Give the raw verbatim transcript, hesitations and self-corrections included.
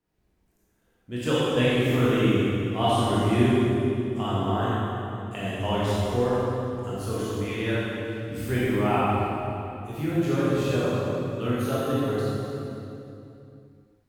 Mitchell, thank you for the awesome review online and all your support on social media. You freaking rock. If you enjoyed the show, learned something, or